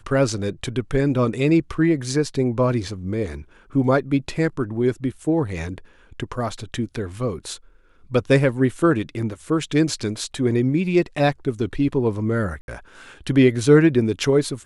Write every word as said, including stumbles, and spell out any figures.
president to depend on any pre-existing bodies of men who might be tampered with beforehand to prostitute their votes, but they have referred it in the first instance to an immediate act of the people of America, to be exerted in the choice of